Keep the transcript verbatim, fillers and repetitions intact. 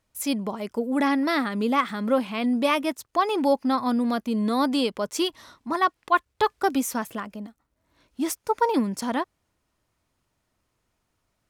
Seat भएको उडानमा हामीलाई हाम्रो ह्यान्डब्यागेज पनि बोक्न अनुमति नदिएपछि मलाई पटक्क विश्वास लागेन। यस्तो पनि हुन्छ र?